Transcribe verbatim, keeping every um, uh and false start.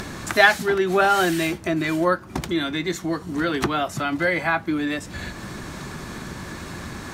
stack really well, and they and they work, you know, they just work really well. So I'm very happy with this.